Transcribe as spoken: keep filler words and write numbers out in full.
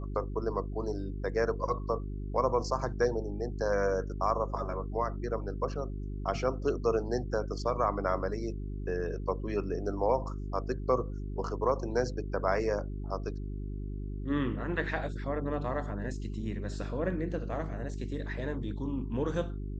أكتر، كل ما تكون التجارب أكتر. وأنا بانصحك دايمًا إن أنت تتعرّف على مجموعة كبيرة من البشر، عشان تقدر إن أنت تسرّع من عملية آآ التطوير، لإن المواقف هتكتر وخبرات الناس بالتبعية هتكتر. إمم، عندك حق في حوار إن أنا أتعرّف على ناس كتير، بس حوار إن أنت تتعرّف على ناس كتير أحيانًا بيكون مُرهق